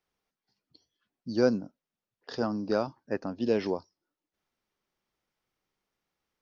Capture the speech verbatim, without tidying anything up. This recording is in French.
Ion Creangă est un villageois.